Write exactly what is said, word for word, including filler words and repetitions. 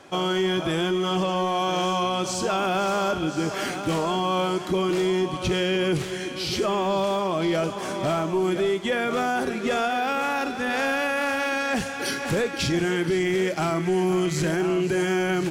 دلها سرد دعا کنید که شاید همون دیگه برگرده. فکر بی عمو زنده